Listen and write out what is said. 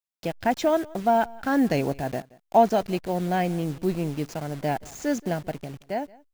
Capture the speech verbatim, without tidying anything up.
qachon va qanday o'tadi? Ozodlik onlaynning bugungi sonida siz bilan birgalikda